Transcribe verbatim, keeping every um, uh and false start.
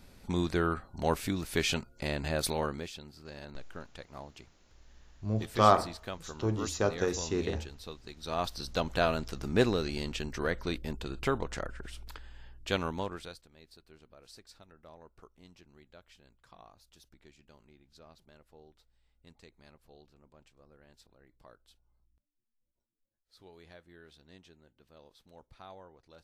smoother, more fuel efficient, and has lower emissions than the current technology. Мухтар, сто десятая серия. So the exhaust is dumped out into the middle of the engine directly into the turbochargers. General Motors estimates that there's about a six hundred dollar per engine reduction in cost just because you don't need exhaust manifolds, intake manifolds, and a bunch of other ancillary parts. So what we have here is an engine that develops more power with less